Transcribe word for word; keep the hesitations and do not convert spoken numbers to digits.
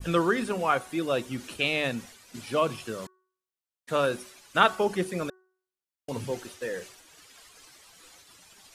And the reason why I feel like you can judge them, because not focusing on the I want to focus there.